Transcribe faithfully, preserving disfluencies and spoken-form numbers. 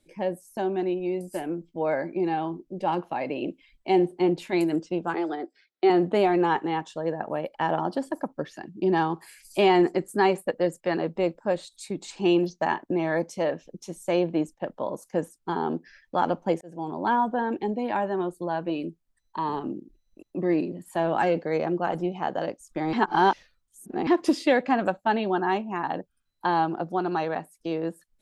because so many use them for, you know, dogfighting and, and train them to be violent. And they are not naturally that way at all, just like a person, you know. And it's nice that there's been a big push to change that narrative to save these pit bulls, because um, a lot of places won't allow them, and they are the most loving um, breed. So I agree. I'm glad you had that experience. Uh, I have to share kind of a funny one I had um, of one of my rescues.